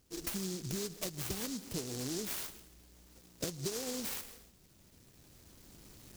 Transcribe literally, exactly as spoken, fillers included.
to give examples of those